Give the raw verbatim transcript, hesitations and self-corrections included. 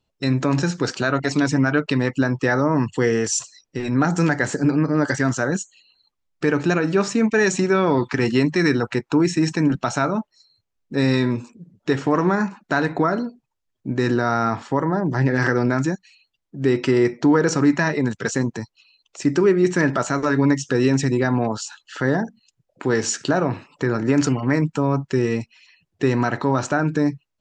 Entonces, pues claro que es un escenario que me he planteado pues en más de una, ocasi- en una ocasión, ¿sabes? Pero claro, yo siempre he sido creyente de lo que tú hiciste en el pasado, eh, de forma tal cual, de la forma, vaya la redundancia, de que tú eres ahorita en el presente. Si tú viviste en el pasado alguna experiencia, digamos, fea, pues claro, te dolió en su momento, te, te marcó bastante,